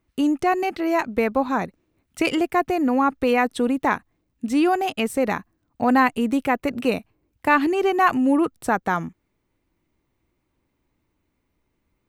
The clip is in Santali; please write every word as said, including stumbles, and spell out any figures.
ᱤᱱᱴᱚᱨᱱᱮᱴ ᱨᱮᱭᱟᱜ ᱵᱮᱵᱚᱦᱟᱨ ᱪᱮᱫ ᱞᱮᱠᱟᱛᱮ ᱱᱚᱣᱟ ᱯᱮᱭᱟ ᱪᱩᱨᱤᱛᱟᱜ ᱡᱤᱭᱚᱱᱮ ᱮᱥᱮᱨᱟ, ᱚᱱᱟ ᱤᱫᱤ ᱠᱟᱛᱮᱫ ᱜᱮ ᱠᱟᱹᱦᱱᱤ ᱨᱮᱱᱟᱜ ᱢᱩᱲᱩᱫ ᱥᱟᱛᱟᱢ ᱾